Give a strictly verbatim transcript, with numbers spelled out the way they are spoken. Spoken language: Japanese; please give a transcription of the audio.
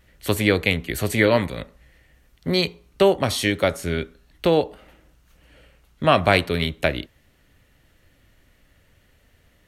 卒業研究、卒業論文に、と、まあ、就活と、まあ、バイトに行ったり、